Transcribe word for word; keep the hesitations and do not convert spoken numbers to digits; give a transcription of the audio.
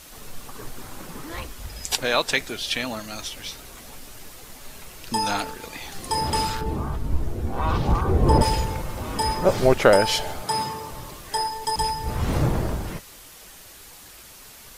Hey, I'll take those Chandler Masters. Not really. Oh, more trash.